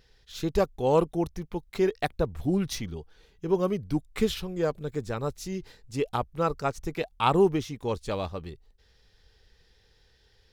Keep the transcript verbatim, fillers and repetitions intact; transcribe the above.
সেটা কর কর্তৃপক্ষের একটা ভুল ছিল এবং আমি দুঃখের সঙ্গে আপনাকে জানাচ্ছি যে আপনার কাছ থেকে আরও বেশি কর চাওয়া হবে।